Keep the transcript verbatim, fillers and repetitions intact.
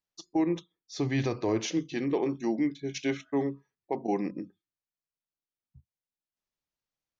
Bund sowie der Deutschen Kinder- und Jugendstiftung verbunden.